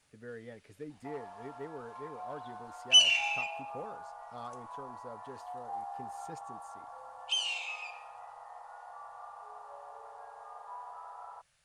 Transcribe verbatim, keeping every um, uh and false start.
the very end, because they did. They, they were they were arguably Seattle's top two corners uh, in terms of just for consistency.